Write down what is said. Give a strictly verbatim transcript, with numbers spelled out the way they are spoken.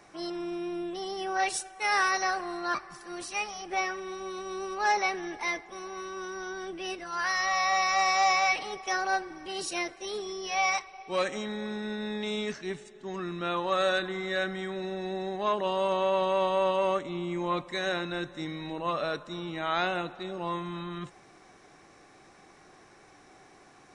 مني واشتعل الرأس شيبا ولم أكن بدعائك رب شقيا وإني خفت الموالي من ورائي وكانت امرأتي عاقرا